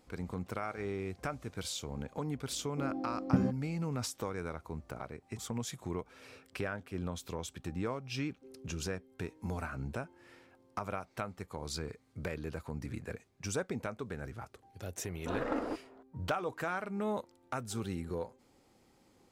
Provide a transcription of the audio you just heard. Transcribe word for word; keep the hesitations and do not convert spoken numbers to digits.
per incontrare tante persone. Ogni persona ha almeno una storia da raccontare e sono sicuro che anche il nostro ospite di oggi, Giuseppe Moranda, avrà tante cose belle da condividere. Giuseppe, intanto ben arrivato. Grazie mille. Da Locarno a Zurigo.